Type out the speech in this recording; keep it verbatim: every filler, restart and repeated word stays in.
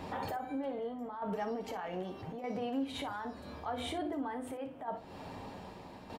तप में लीन माँ ब्रह्मचारिणी। यह देवी शांत और शुद्ध मन से तप